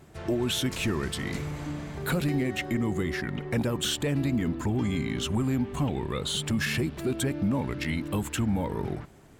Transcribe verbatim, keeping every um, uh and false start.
or security. Cutting-edge innovation and outstanding employees will empower us to shape the technology of tomorrow.